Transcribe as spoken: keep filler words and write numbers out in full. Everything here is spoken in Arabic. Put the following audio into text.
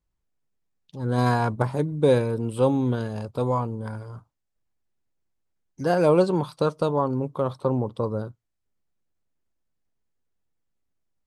انا بحب نظام آه، طبعا آه، لا، لو لازم اختار طبعا ممكن اختار مرتضى يعني.